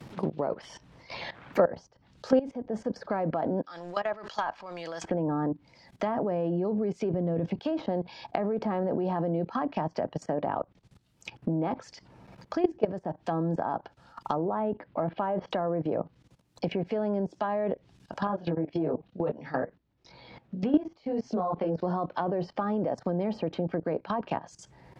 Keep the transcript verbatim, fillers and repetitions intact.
growth. First, please hit the subscribe button on whatever platform you're listening on. That way, you'll receive a notification every time that we have a new podcast episode out. Next, please give us a thumbs up, a like, or a five-star review. If you're feeling inspired, a positive review wouldn't hurt. These two small things will help others find us when they're searching for great podcasts.